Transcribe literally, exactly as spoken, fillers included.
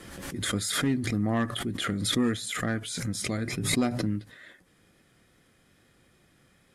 It was faintly marked with transverse stripes and slightly flattened.